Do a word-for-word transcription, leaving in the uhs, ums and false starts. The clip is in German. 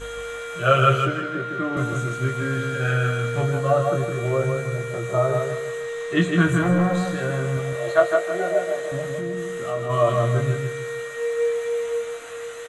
Ja, das stimme ich dir zu. Das ist wirklich äh, problematisch geworden in letzter Zeit. Ich persönlich, äh, ich habe das früher nicht, aber dann bin ich